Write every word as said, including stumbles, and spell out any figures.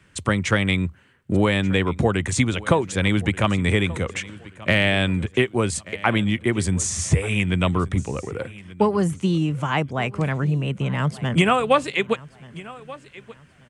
spring training when they reported, because he was a coach then, he was becoming the hitting coach. And it was, I mean, it was insane the number of people that were there. What was the vibe like whenever he made the announcement? You know, it wasn't, it, you know, it wasn't, it